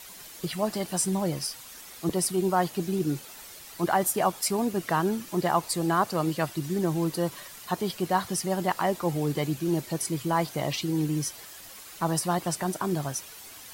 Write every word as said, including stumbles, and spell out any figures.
Ich wollte etwas Neues und deswegen war ich geblieben. Und als die Auktion begann und der Auktionator mich auf die Bühne holte, hatte ich gedacht, es wäre der Alkohol, der die Dinge plötzlich leichter erschienen ließ. Aber es war etwas ganz anderes.